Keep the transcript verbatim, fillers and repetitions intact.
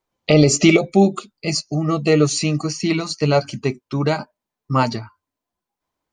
El estilo Puuc es uno de los cinco estilos de la arquitectura maya.